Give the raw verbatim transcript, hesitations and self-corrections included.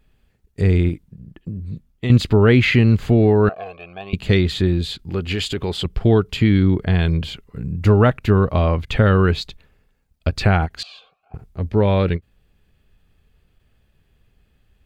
a inspiration for, and in many cases, logistical support to and director of terrorist attacks abroad.